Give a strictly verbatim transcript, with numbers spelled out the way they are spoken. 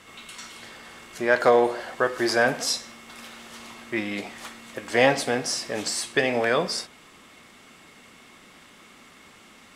The Echo represents the advancements in spinning wheels.